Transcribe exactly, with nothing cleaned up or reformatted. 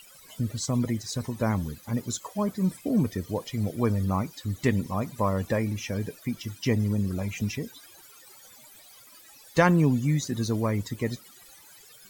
for somebody to settle down with, and it was quite informative watching what women liked and didn't like via a daily show that featured genuine relationships. Daniel used it as a way to get